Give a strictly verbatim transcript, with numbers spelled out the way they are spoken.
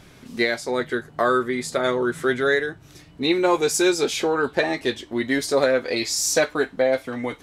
gas electric R V style refrigerator. And even though this is a shorter package, we do still have a separate bathroom with